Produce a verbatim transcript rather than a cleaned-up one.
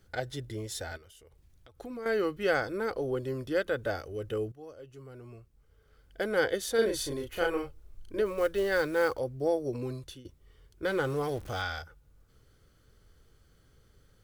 agye din saa no so. Akuma yɛ obi a na ɔwɔ nimdeɛ dada wɔ dawbɔ adwuma no mu. Ɛna ɛsane sinitwa no ne mmɔden a na ɔbɔ wɔ mu nti na nano awo paa.